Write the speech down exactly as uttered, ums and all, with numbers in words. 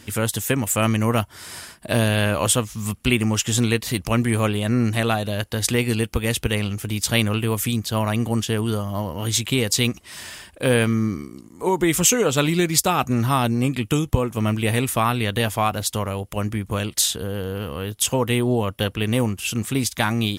de første femogfyrre minutter, øh, og så blev det måske sådan lidt et Brøndby-hold i anden halvleg, der, der slækkede lidt på gaspedalen, fordi tre nul, det var fint, så var der ingen grund til at ud og, og risikere ting. Øhm, O B forsøger sig lige lidt i starten, har en enkelt dødbold, hvor man bliver halvfarlig, og derfra der står der jo Brøndby på alt. Øh, og jeg tror, det er ord, der blev nævnt sådan flest gange i,